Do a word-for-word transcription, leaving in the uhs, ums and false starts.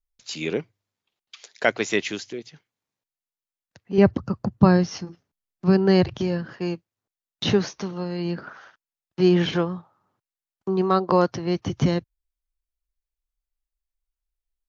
Тиры. Как вы себя чувствуете? Я пока купаюсь в энергиях и чувствую их, вижу. Не могу ответить.